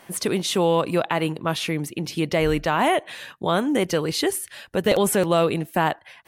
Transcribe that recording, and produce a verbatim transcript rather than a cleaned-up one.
to ensure you're adding mushrooms into your daily diet. One, they're delicious, but they're also low in fat